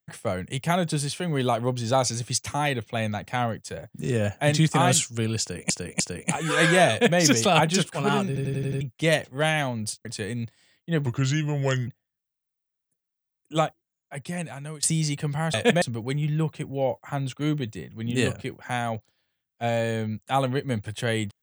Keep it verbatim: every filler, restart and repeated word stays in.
microphone, he kind of does this thing where he like rubs his ass as if he's tired of playing that character. Yeah. And do you think I, that's realistic? uh, yeah, maybe. Just like, I just, just couldn't get round to it. And, you know, because even when, like, again, I know it's easy comparison, but when you look at what Hans Gruber did, when you yeah. look at how um, Alan Rickman portrayed